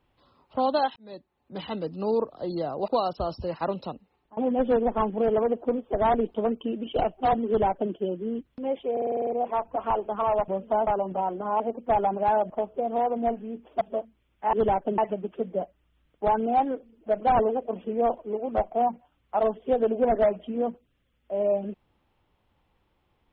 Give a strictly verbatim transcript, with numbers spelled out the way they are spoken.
Rooda Axmed Maxamed Nuur ayaa wax ku aasaastay xaruntan. أنا ماشي رقم فري لبده كل سجالي طبعاً كي بيش أفكار مغلقة كذي ماشي حق حال ده وبصار على بالنا هيك طالع مرة بخصين هذا مال بيت سبب مغلقة حاجة بكده ومال بدأ لغو قرشيو لغو دقة الروسية لغو نجاجيو